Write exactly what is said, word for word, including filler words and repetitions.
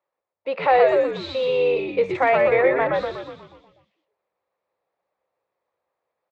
because she is trying very much